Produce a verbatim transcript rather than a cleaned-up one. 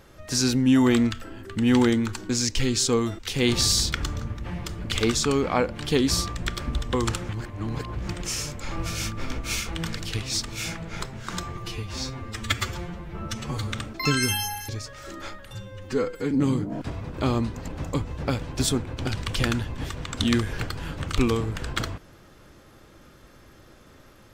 This is mewing, mewing. This is queso, case, queso, uh, case. Oh, no, no, case, case. Oh, there we go. It is. Uh, no. Um. Oh, uh, this one. Uh, can you blow?